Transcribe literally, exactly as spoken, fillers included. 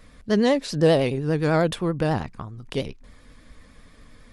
The next day, the guards were back on the gate.